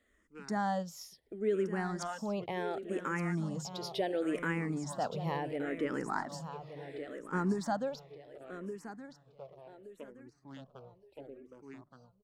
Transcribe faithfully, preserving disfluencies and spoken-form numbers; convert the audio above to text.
does really well is point out the ironies, just generally the ironies that we have in our daily lives. Um, there's others. Um, there's others. Um, there's others.